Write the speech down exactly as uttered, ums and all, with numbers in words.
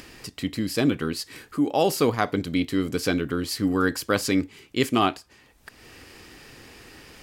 to two senators, who also happened to be two of the senators who were expressing, if not